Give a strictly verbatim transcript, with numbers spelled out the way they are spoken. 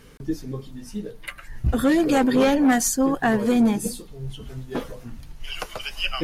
C'est moi qui décide. Rue Gabriel Massot à Vénesse.